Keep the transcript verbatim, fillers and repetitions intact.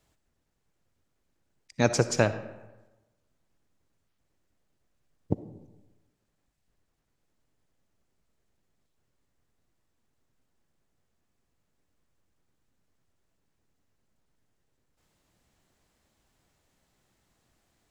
আচ্ছা আচ্ছা।